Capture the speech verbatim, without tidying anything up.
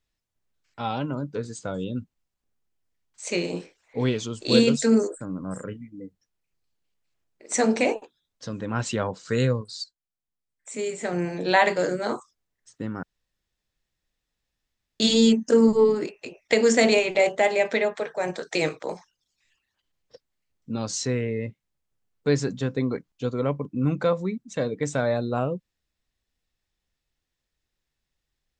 Ah, no, entonces está bien. Sí. Uy, esos ¿Y vuelos tú, son horribles, son qué? son demasiado feos. Sí, son largos, ¿no? Es dema- ¿Y tú te gustaría ir a Italia, pero por cuánto tiempo? no sé, pues yo tengo, yo tuve la opor- nunca fui, sabes que estaba ahí al lado,